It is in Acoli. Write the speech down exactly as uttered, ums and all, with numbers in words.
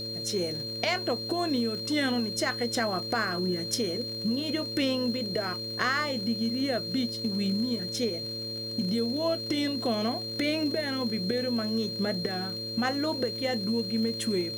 acel. Ento koni otieno ni cake cawa apar wi acel ngijo piny bidok a i digiri abic i wi mia acel. I dye wor tin kono piny bene obibedo mangic mada ma lube ki adwogi me cweyo